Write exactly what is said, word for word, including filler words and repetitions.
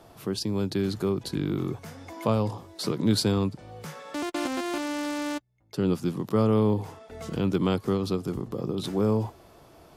First thing you want to do is go to File, select New Sound, turn off the vibrato and the macros of the vibrato as well.